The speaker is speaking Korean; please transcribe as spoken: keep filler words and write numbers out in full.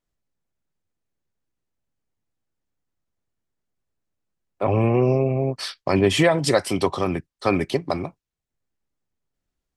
어, 완전 휴양지 같은 또 그런, 느- 그런 느낌? 맞나?